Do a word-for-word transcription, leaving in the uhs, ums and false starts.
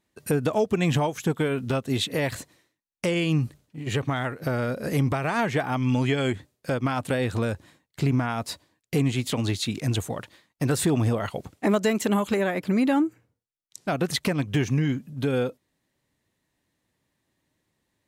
de openingshoofdstukken, dat is echt één, zeg maar, uh, een barrage aan milieumaatregelen, uh, klimaat, energietransitie enzovoort. En dat viel me heel erg op. En wat denkt een hoogleraar economie dan? Nou, dat is kennelijk dus nu de